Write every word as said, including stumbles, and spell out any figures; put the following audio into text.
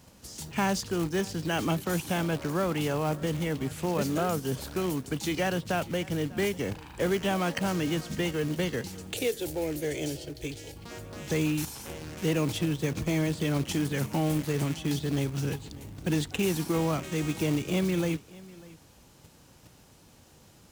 High school, this is not my first time at the rodeo. I've been here before and love this school, but you got to stop making it bigger. Every time I come, it gets bigger and bigger. Kids are born very innocent people. They, they don't choose their parents, they don't choose their homes, they don't choose their neighborhoods. But as kids grow up, they begin to emulate